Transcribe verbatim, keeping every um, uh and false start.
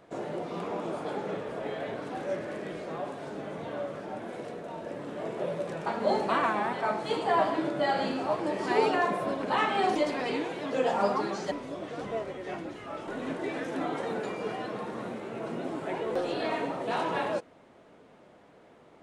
Maar dit de telling ook nog waar door de auto's.